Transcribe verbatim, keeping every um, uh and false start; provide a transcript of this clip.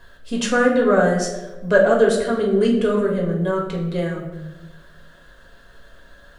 He tried to rise, but others coming leaped over him and knocked him down.